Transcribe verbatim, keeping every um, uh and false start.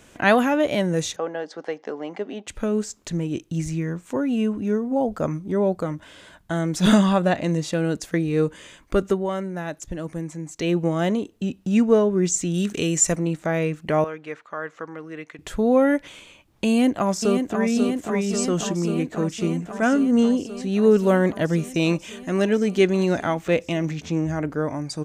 I will have it in the show notes with like the link of each post to make it easier for you. You're welcome. You're welcome. Um, so I'll have that in the show notes for you. But the one that's been open since day one, y- you will receive a seventy-five dollars gift card from Merlita Couture. And also and three also free also social also media coaching also from also me. Also so you will learn everything. I'm literally giving you an outfit and I'm teaching you how to grow on social